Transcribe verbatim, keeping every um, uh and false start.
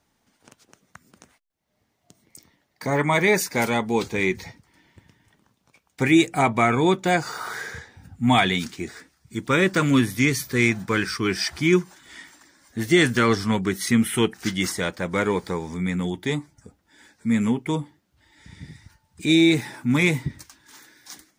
Корморезка работает при оборотах маленьких. И поэтому здесь стоит большой шкив. Здесь должно быть семьсот пятьдесят оборотов в минуты, в минуту. И мы